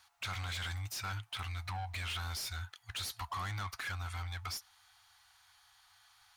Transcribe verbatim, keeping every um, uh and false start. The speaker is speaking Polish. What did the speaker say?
Czarne źrenice, czarne długie rzęsy, oczy spokojne, utkwione we mnie bez